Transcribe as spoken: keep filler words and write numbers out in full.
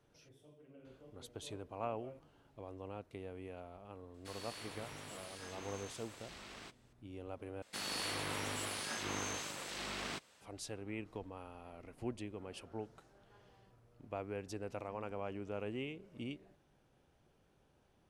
una espècie de palau abandonat que hi havia al nord d'Àfrica, en la vora de Ceuta, i en la primera fan servir com a refugi, com a aixopluc. Va haver gent de Tarragona que va ajudar allí i